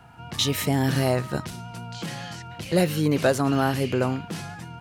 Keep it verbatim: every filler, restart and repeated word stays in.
J'ai fait un rêve. La vie n'est pas en noir et blanc.